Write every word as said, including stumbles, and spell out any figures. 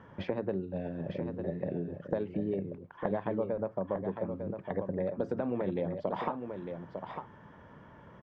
المشاهد المشاهد القتال فيه حاجه حلوه كده، فبرضه كان الحاجات اللي هي بس ده ممل يعني بصراحه ممل يعني بصراحه